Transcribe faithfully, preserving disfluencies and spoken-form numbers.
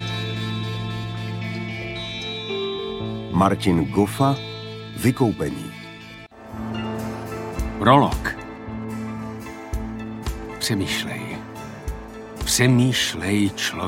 Martin Goffa, Vykoupení. Prolog. Přemýšlej. Přemýšlej, člověk.